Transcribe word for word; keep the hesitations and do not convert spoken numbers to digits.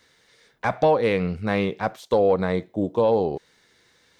Apple เองใน App Store ใน Google